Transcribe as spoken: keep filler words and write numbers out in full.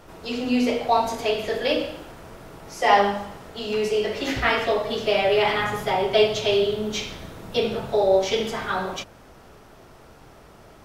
You can use it quantitatively, so you use either peak height or peak area, and as I say, they change in proportion to how much